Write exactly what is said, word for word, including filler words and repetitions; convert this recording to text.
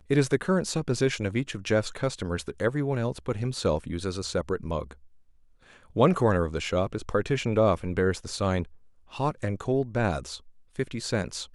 It is the current supposition of each of Jeff's customers that everyone else but himself uses a separate mug. One corner of the shop is partitioned off and bears the sign, Hot and Cold Baths, fifty cents.